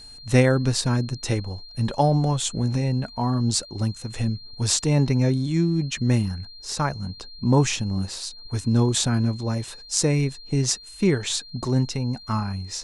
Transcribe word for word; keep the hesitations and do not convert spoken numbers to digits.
There beside the table, and almost within arm's length of him, was standing a huge man, silent, motionless, with no sign of life save his fierce, glinting eyes.